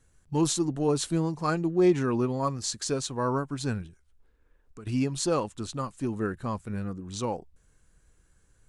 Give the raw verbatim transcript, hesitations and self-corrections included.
Most of the boys feel inclined to wager a little on the success of our representative, but he himself does not feel very confident of the result.